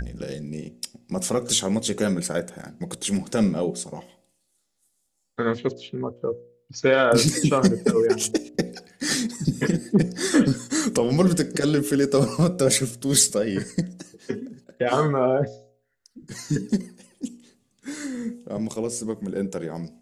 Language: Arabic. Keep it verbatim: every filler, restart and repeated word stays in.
لاني ما اتفرجتش على الماتش كامل ساعتها، يعني ما كنتش مهتم قوي صراحة. انا ما شفتش الماتشات، بس هي اتشهرت قوي يعني. طب امال بتتكلم في ليه؟ طب ما انت ما شفتوش طيب. يا عم يا عم خلاص سيبك من الانتر يا عم.